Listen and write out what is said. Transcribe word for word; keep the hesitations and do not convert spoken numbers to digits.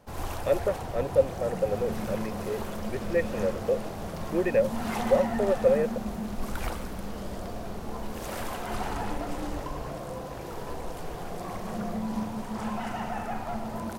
అంతః అనుసంధానతలను అందించే విశ్లేషణలతో కూడిన వాస్తవ సమయ